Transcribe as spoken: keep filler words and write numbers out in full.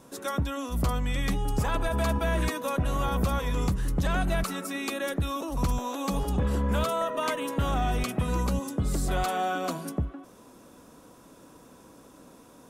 Come through for me. Zabe baby, he go do it for you. Just get it to you to do. Nobody know how you do, sir.